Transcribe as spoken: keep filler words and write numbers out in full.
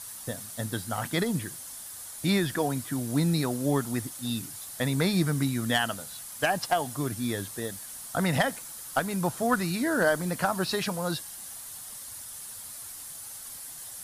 him and does not get injured, he is going to win the award with ease. And he may even be unanimous. That's how good he has been. I mean, heck, I mean, before the year, I mean, the conversation was,